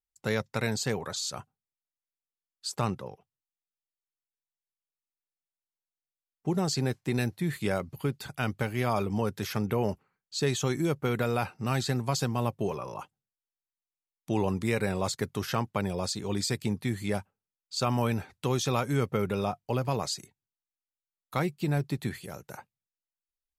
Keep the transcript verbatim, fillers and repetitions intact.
Stajattaren seurassa. Standal. Punasinettinen tyhjä Brut Impérial Moët Chandon seisoi yöpöydällä naisen vasemmalla puolella. Pullon viereen laskettu champagnelasi oli sekin tyhjä, samoin toisella yöpöydällä oleva lasi. Kaikki näytti tyhjältä.